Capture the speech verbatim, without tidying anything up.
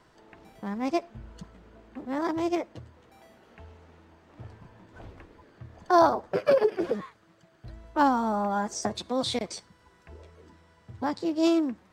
Will I make it? Will I make it? Oh! Oh, that's such bullshit. Fuck you, game.